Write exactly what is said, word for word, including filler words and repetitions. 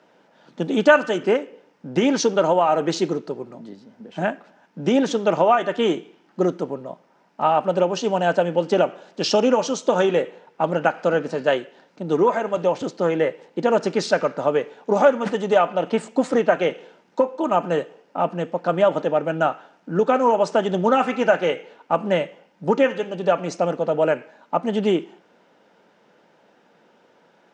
কিন্তু এটার চাইতে দিল সুন্দর হওয়া আরো বেশি গুরুত্বপূর্ণ। হ্যাঁ, দিল সুন্দর হওয়া এটা কি গুরুত্বপূর্ণ। আপনাদের অবশ্যই মনে আছে আমি বলছিলাম যে শরীর অসুস্থ হইলে আমরা ডাক্তারের কাছে যাই, কিন্তু রুহের মধ্যে অসুস্থ হইলে এটারও চিকিৎসা করতে হবে। রুহের মধ্যে যদি আপনার কুফরি থাকে কখনো আপনি আপনি কামিয়াব হতে পারবেন না। লুকানোর অবস্থায় যদি মুনাফিকি থাকে, আপনি ভোটের জন্য যদি আপনি ইসলামের কথা বলেন, আপনি যদি